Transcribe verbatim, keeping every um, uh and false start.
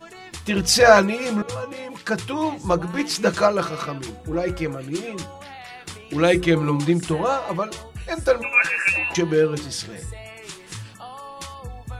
תרצה עניים, לא עניים, כתוב מגבית צדקה לחכמים. אולי כי הם עניים, אולי כי הם לומדים תורה, אבל הם תלמידים שבארץ ישראל.